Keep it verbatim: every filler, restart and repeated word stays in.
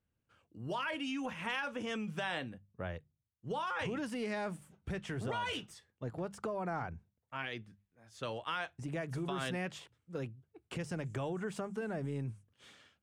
Why do you have him then? Right. Why? Who does he have pictures right. of? Right. Like, what's going on? I so I. Has he got goober fine. snatch like kissing a goat or something? I mean,